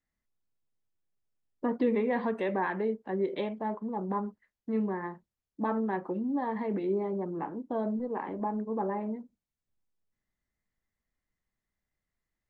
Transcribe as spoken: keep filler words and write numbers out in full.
Ta chưa nghĩ ra, thôi kệ bà đi, tại vì em ta cũng làm banh, nhưng mà banh mà cũng à, hay bị à, nhầm lẫn tên với lại banh của bà Lan á.